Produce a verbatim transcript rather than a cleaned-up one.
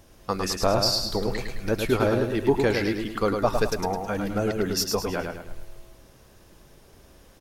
Un espace, donc, naturel et bocager qui colle parfaitement à l'image de l'historial.